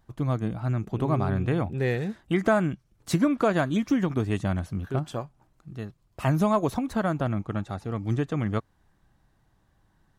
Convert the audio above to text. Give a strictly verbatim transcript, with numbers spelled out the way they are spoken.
등하게 하는 보도가 음, 많은데요. 네. 일단 지금까지 한 일주일 정도 되지 않았습니까? 그렇죠. 이제 반성하고 성찰한다는 그런 자세로 문제점을 몇